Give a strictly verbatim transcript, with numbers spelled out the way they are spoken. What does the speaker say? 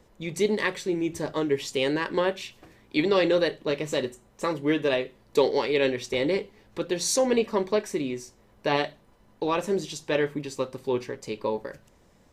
you didn't actually need to understand that much, even though I know that, like I said, it sounds weird that I don't want you to understand it, but there's so many complexities that a lot of times it's just better if we just let the flowchart take over.